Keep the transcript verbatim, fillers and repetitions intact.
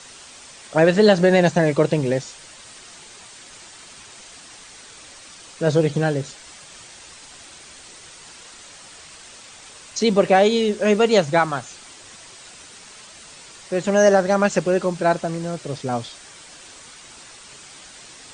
A veces las venden hasta en el Corte Inglés. Las originales. Sí, porque hay, hay varias gamas. Pero es una de las gamas se puede comprar también en otros lados.